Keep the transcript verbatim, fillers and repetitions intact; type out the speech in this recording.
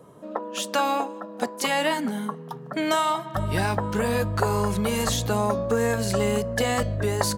Что потеряно, но я прыгал вниз, чтобы взлететь без